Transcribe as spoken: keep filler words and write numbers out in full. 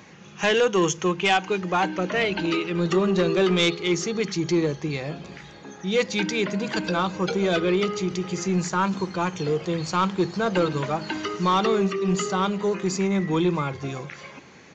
Hello दोस्तों, क्या आपको एक बात पता है कि अमेज़न जंगल में एक ऐसी भी चींटी रहती है। ये चींटी इतनी खतरनाक होती है, अगर ये चींटी किसी इंसान को काट ले तो इंसान को इतना दर्द होगा मानो इंसान को किसी ने गोली मार दी हो।